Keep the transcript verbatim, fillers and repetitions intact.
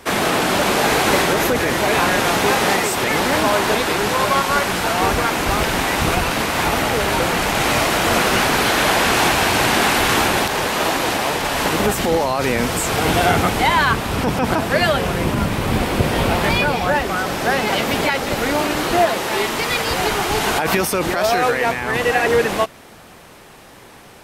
This whole audience. Yeah, really. I feel so pressured right now.